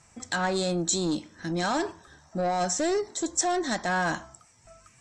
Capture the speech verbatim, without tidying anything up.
아이엔지 하면 무엇을 추천하다.